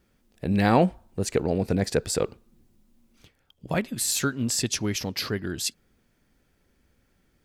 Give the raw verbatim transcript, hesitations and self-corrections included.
And now, let's get rolling with the next episode. Why do certain situational triggers